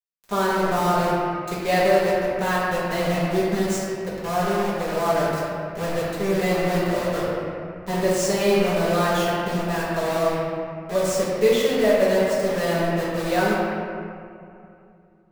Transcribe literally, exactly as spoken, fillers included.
Finding the body, together with the fact that they had witnessed the parting of the waters when the two men went over, and the same when Elisha came back below, was sufficient evidence to them that the young